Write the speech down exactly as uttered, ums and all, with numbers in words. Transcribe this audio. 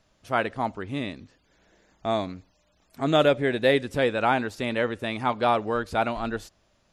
try to comprehend. Um, I'm not up here today to tell you that I understand everything, how God works. I don't understand